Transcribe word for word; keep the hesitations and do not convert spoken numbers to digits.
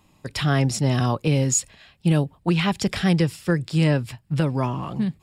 times now is, you know, we have to kind of forgive the wrong. Hmm.